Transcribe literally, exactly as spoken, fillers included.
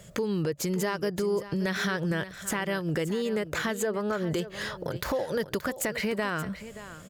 ꯄꯨꯝꯕ ꯆꯤꯟꯖꯥꯛ ꯑꯗꯨ ꯅꯍꯥꯛꯅ ꯆꯥꯔꯝꯒꯅꯤꯅ ꯊꯥꯖꯕ ꯉꯝꯗꯦ꯫ ꯑꯣꯟꯊꯣꯛꯅ ꯇꯨꯀꯠꯆꯈ꯭ꯔꯦꯗꯥ!